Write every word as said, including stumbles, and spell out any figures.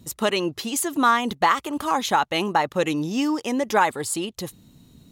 is putting peace of mind back in car shopping by putting you in the driver's seat to